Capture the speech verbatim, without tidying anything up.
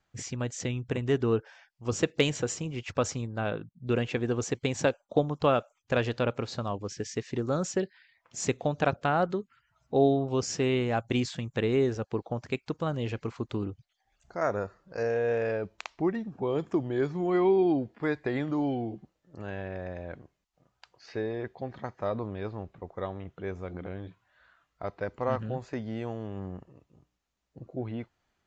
em cima de ser um empreendedor. Você pensa assim, de tipo assim, na, durante a vida você pensa como tua trajetória profissional, você ser freelancer, ser contratado ou você abrir sua empresa por conta? O que é que tu planeja para o futuro? Cara, é, por enquanto mesmo eu pretendo é, ser contratado mesmo, procurar uma empresa grande, até para Uhum, conseguir um, um currículo